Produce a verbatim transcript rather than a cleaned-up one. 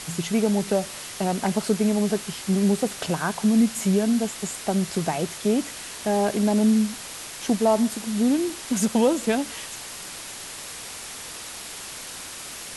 die Schwiegermutter, ähm, einfach so Dinge, wo man sagt, ich muss das klar kommunizieren, dass das dann zu weit geht, äh, in meinen Schubladen zu wühlen, sowas, ja.